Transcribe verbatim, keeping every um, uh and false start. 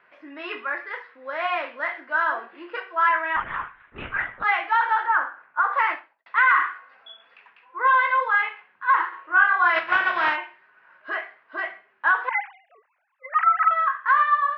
It's me versus Swig. Let's go. You can fly around now. Wait, go, go, go. Okay. Ah! Run away. Ah! Run away, run away. Hut, hut. Okay. Ah!